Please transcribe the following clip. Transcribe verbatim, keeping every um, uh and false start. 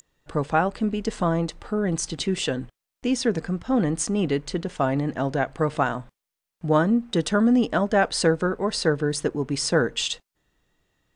Profile can be defined per institution. These are the components needed to define an L D A P profile. one. Determine the L D A P server or servers that will be searched.